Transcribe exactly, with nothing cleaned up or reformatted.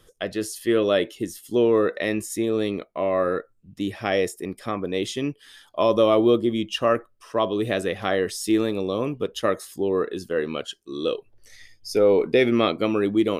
I just feel like his floor and ceiling are the highest in combination. Although I will give you Chark probably has a higher ceiling alone, but Chark's floor is very much low. So David Montgomery, we don't